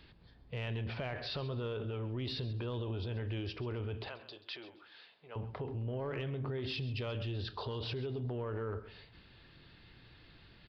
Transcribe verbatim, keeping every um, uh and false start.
And in fact, some of the, the recent bill that was introduced would have attempted to, you know, put more immigration judges closer to the border